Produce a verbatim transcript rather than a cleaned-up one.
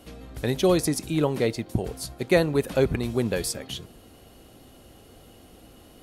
and enjoys these elongated ports, again with opening window section.